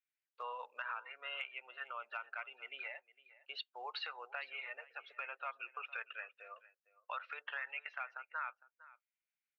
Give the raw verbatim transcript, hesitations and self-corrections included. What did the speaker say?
तो मैं हाल ही में ये मुझे जानकारी मिली है कि स्पोर्ट्स से होता ये है ना, सबसे पहले तो आप बिल्कुल फिट रहते हो और फिट रहने के साथ साथ ना आप